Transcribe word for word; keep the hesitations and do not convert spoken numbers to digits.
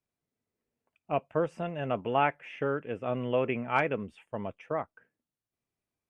A person in a black shirt is unloading items from a truck.